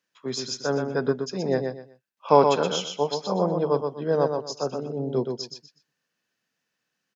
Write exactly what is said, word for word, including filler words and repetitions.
Twój system dedukcyjnie, chociaż powstał on niewątpliwie na podstawie indukcji.